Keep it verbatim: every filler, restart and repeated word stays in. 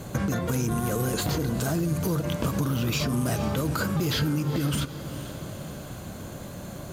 по имени Лестер Давинпорт по прозвищу Мэд Дог, бешеный пес,